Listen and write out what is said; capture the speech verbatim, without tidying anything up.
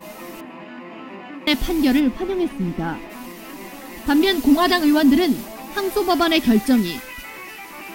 판결을 환영했습니다. 반면 공화당 의원들은 항소법원의 결정이